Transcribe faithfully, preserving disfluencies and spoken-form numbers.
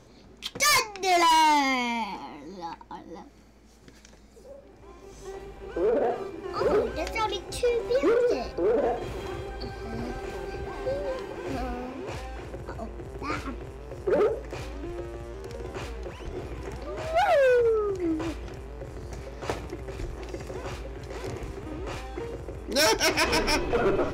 Oh, there's only two buildings. Uh-huh. Oh, that. Woo!